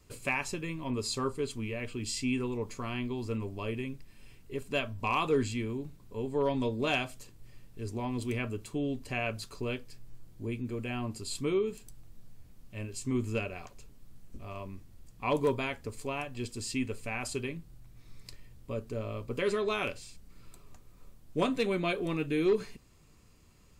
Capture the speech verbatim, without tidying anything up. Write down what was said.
faceting on the surface, we actually see the little triangles and the lighting. If that bothers you, over on the left, as long as we have the tool tabs clicked, we can go down to smooth, and it smooths that out. Um, I'll go back to flat just to see the faceting, but uh, but there's our lattice. One thing we might want to do